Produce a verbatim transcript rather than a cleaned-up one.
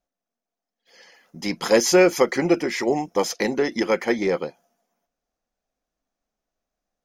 Die Presse verkündete schon das Ende ihrer Karriere.